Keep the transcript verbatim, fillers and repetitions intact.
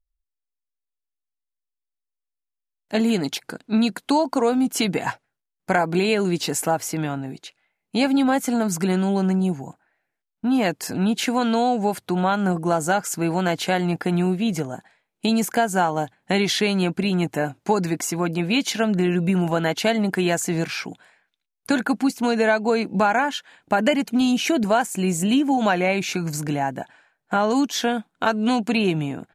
«Линочка, никто, кроме тебя», — проблеял Вячеслав Семенович. Я внимательно взглянула на него. Нет, ничего нового в туманных глазах своего начальника не увидела и не сказала: «Решение принято, подвиг сегодня вечером для любимого начальника я совершу. Только пусть мой дорогой бараш подарит мне еще два слезливо умоляющих взгляда, а лучше одну премию,